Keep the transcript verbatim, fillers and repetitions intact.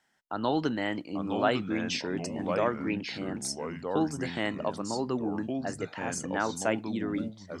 An older man in a light green shirt and dark green pants holds the hand of an older woman as they pass an outside eatery.